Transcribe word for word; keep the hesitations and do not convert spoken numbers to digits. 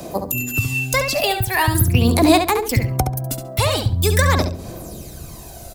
Touch your answer on the screen and hit enter. Hey, you got it!